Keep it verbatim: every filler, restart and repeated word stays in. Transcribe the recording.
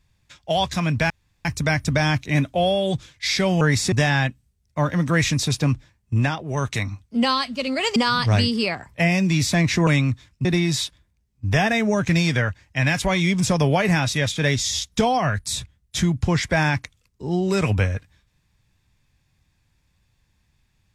all coming back to back to back and all showing that our immigration system not working. Not getting rid of it, not right. be here. And these sanctuary cities, that ain't working either. And that's why you even saw the White House yesterday start to push back a little bit.